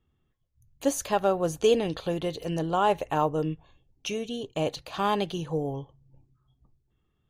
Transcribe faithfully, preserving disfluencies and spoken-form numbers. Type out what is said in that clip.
This cover was then included in the live album "Judy at Carnegie Hall".